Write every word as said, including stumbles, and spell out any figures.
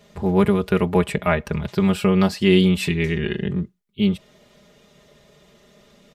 обговорювати робочі айтеми, тому що у нас є інші, інші